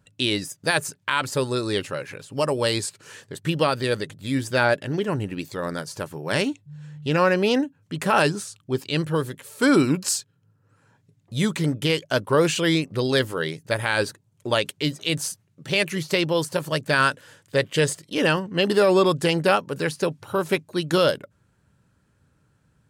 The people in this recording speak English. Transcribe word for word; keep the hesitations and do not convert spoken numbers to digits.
is that's absolutely atrocious. What a waste. There's people out there that could use that, and we don't need to be throwing that stuff away. You know what I mean? Because with Imperfect Foods, you can get a grocery delivery that has, like, it's, it's pantry staples, stuff like that, that just, you know, maybe they're a little dinged up, but they're still perfectly good.